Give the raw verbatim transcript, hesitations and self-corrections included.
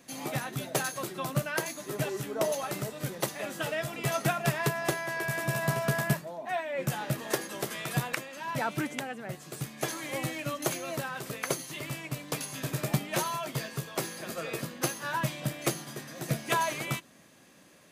앞으로 지나가지 말지.